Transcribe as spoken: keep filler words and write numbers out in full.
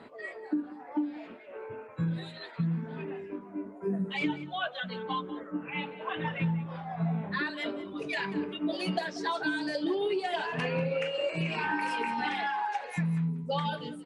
I am more than a conqueror. I am more than a conqueror. Hallelujah. You believe that? Shout hallelujah. Amen. God is